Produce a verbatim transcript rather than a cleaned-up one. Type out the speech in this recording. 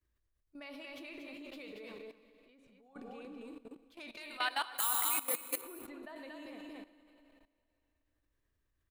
मैं ਇਹ ਖੇਡ ਨਹੀਂ ਖੇਡ ਰਿਹਾ। ਇਸ ਬੋਰਡ ਗੇਮ ਨੂੰ ਖੇਡਣ ਵਾਲਾ ਆਖਰੀ ਵਿਅਕਤੀ ਹੁਣ ਜ਼ਿੰਦਾ ਨਹੀਂ ਹੈ।